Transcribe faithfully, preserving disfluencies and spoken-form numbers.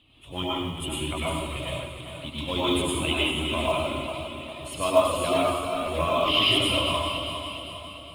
Freund zusammen, die treue zum Heiligen waren. Es war das Jahr, war Schicksal.